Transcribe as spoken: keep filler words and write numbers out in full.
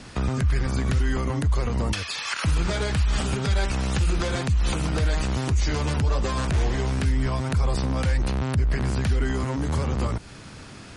Hepinizi görüyorum yukarıdan et. Süzülerek, süzülerek, süzülerek, süzülerek uçuyorum burada. Oyun dünyanın karasına renk. Hepinizi görüyorum yukarıdan.